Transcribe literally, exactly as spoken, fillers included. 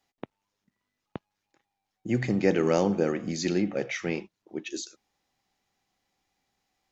You can get around very easily by train, which is